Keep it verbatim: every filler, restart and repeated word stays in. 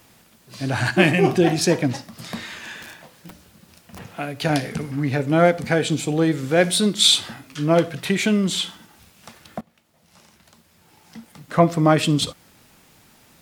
and in thirty seconds. Okay, we have no applications for leave of absence, no petitions, confirmations